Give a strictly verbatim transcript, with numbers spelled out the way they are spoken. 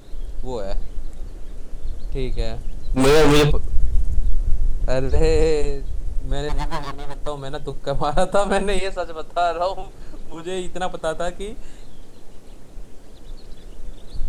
वो है, ठीक है। मुझे मुझे अरे मैंने भी नहीं बताऊं, मैंने तुक्का मारा था, मैंने ये सच बता रहा हूँ, मुझे इतना पता था कि